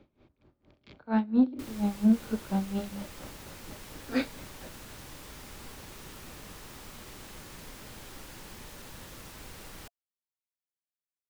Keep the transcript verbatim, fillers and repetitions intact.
Камиль и Аминка Камиля.